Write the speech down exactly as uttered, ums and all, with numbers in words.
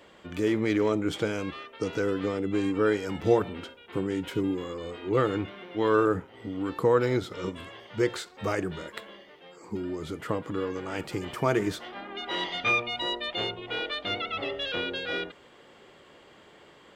It gave me to understand that they were going to be very important for me to uh, learn were recordings of Bix Beiderbecke, who was a trumpeter of the nineteen twenties.